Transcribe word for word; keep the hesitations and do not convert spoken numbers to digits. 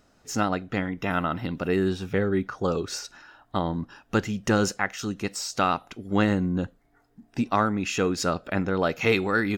It's not like bearing down on him, but it is very close. Um, but he does actually get stopped when the army shows up and they're like, hey, where are you